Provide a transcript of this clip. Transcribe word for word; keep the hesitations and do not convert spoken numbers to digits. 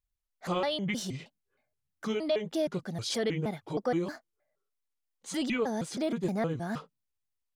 はいび。訓練計画の書類ならここよ。次は忘れるでないわ。